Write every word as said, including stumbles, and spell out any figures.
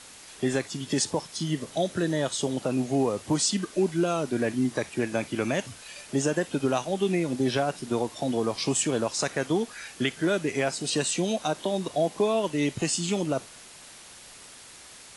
Les activités sportives en plein air seront à nouveau possibles au-delà de la limite actuelle d'un kilomètre. Les adeptes de la randonnée ont déjà hâte de reprendre leurs chaussures et leurs sacs à dos. Les clubs et associations attendent encore des précisions de la